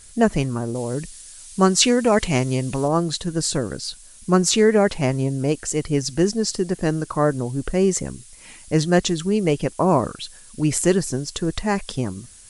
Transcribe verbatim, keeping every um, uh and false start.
"Nothing, my lord. Monsieur d'Artagnan belongs to the service. Monsieur d'Artagnan makes it his business to defend the cardinal who pays him, as much as we make it ours, we citizens, to attack him.